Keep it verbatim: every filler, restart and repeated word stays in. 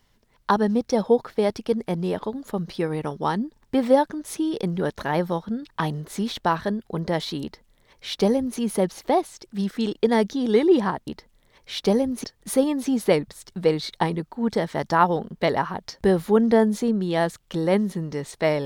Aber mit der hochwertigen Ernährung von Purina One bewirken Sie in nur drei Wochen einen sichtbaren Unterschied. Stellen Sie selbst fest, wie viel Energie Lilly hat. Stellen Sie, sehen Sie selbst, welch eine gute Verdauung Bella hat. Bewundern Sie Mias glänzendes Fell.